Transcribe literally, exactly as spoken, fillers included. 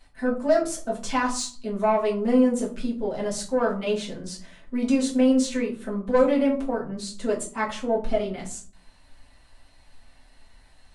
Her glimpse of tasks involving millions of people and a score of nations reduced Main Street from bloated importance to its actual pettiness.